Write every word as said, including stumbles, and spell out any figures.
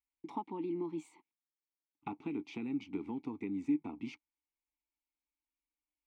trois pour l'île Maurice. Après le challenge de vente organisé par Biche